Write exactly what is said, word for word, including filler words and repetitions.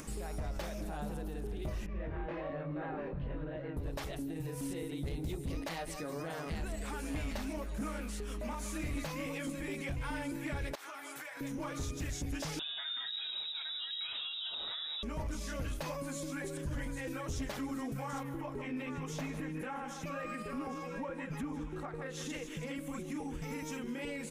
I got baptized at his feet, then I let him out. Killer is the best in the city, and you can ask around. I need more guns, my city's getting bigger. I ain't gotta watch just the shit. No, the girl is fucking splits. Creep that know she do the wine. Fucking nickel, she's a dime. She like it's blue. What it do? Clock that shit, ain't for you. Hit your mans.